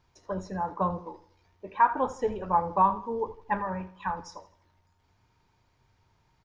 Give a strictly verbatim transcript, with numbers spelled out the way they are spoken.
It is placed in Argungu, the capital city of Argungu Emirate Council.